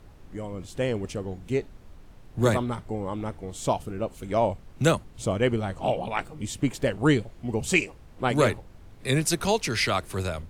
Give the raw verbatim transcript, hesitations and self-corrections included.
y'all understand what y'all gonna get. Right. I'm not going. I'm not going to soften it up for y'all. No. So they be like, "Oh, I like him. He speaks that real. I'm gonna go see him." Like, right. You know. And it's a culture shock for them.